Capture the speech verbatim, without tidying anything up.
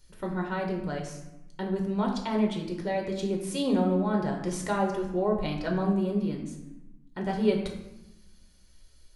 from her hiding place, and with much energy declared that she had seen Onawandah disguised with war paint among the Indians, and that he had